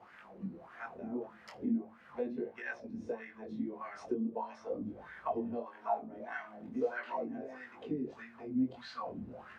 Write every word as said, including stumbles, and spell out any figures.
have to, you know, venture a guess and to say that you are still the boss of a whole hell of a lot right now. So everyone has the kids, they, they make you so